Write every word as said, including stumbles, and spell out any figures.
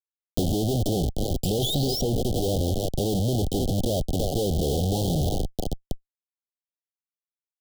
They gave him drink, most of the sacred water, and administered injections of bread and wine.